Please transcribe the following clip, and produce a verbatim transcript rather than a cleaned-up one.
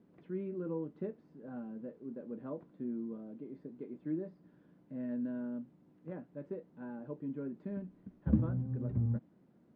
three little tips uh, that that would help to uh, get you get you through this. And uh, yeah, that's it. I uh, hope you enjoy the tune. Have fun. Good luck with the practice.